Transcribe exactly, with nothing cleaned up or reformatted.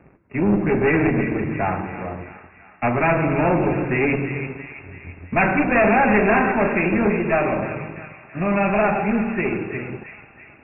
Chiunque beve di quest'acqua avrà di nuovo sete, ma chi berrà dell'acqua che io gli darò non avrà più sete,